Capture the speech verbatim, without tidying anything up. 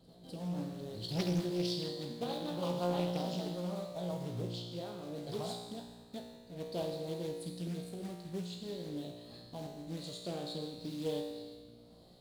Dus het hele is bijna thuis en over de bus. Ja, maar met de bus. Ja, ja. Ik heb thuis een hele vitrine vol met de busje. En uh, net zoals thuis heb ik die... Uh,